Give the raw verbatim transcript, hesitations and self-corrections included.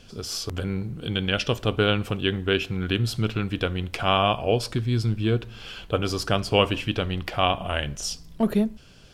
Es, wenn in den Nährstofftabellen von irgendwelchen Lebensmitteln Vitamin K ausgewiesen wird, dann ist es ganz häufig Vitamin K eins. Okay.